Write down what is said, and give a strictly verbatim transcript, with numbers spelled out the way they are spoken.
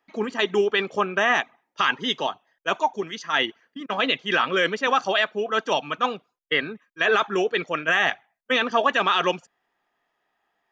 คุณวิชัยดูเป็นคนแรกผ่านพี่ก่อนแล้วก็คุณวิชัยพี่น้อยเนี่ยทีหลังเลยไม่ใช่ว่าเขาแอปพูฟแล้วจบมันต้องเห็นและรับรู้เป็นคนแรกไม่งั้นเขาก็จะมาอารมณ์